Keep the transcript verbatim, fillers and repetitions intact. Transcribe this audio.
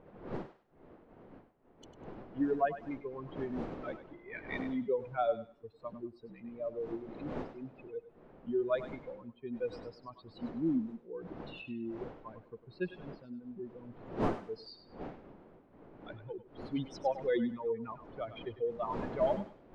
you're likely going to, like, and you don't have, for some reason, any other interest into it, you're likely going to invest as much as you need in order to apply for positions, and then you're going to find this, I hope, sweet spot where you know enough to actually hold down a job.